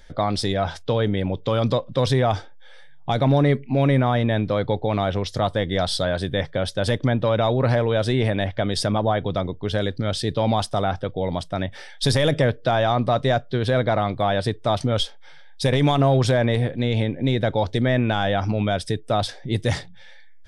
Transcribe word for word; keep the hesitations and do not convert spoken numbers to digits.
kansia toimii, mutta toi on to, tosiaan aika moni, moninainen toi kokonaisuus strategiassa ja sitten ehkä jos sitä segmentoidaan urheiluja siihen ehkä, missä mä vaikutan, kun kyselit myös siitä omasta lähtökulmasta, niin se selkeyttää ja antaa tiettyä selkärankaa ja sitten taas myös se rima nousee, niin niihin, niitä kohti mennään ja mun mielestä sitten taas itse